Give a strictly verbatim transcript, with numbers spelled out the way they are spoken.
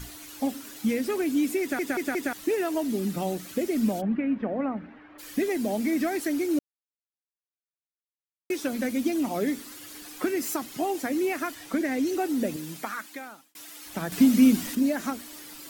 哦，耶穌嘅意思就就就呢兩個門徒，你哋忘記咗啦，你哋忘記咗喺聖經上帝嘅應許，佢哋 suppose 喺呢一刻，佢哋係應該明白噶，但係偏偏呢一刻